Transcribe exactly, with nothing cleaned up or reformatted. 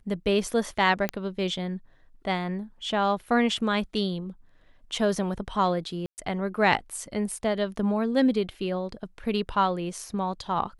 the baseless fabric of a vision, then, shall furnish my theme, chosen with apologies and regrets instead of the more limited field of pretty Polly's small talk.